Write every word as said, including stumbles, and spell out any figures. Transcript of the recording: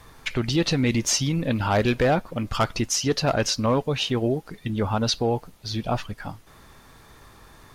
studierte Medizin in Heidelberg und praktizierte als Neurochirurg in Johannesburg, Südafrika.